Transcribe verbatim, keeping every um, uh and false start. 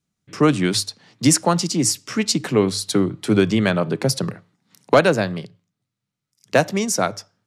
produced, this quantity is pretty close to, to the demand of the customer. What does that mean? That means that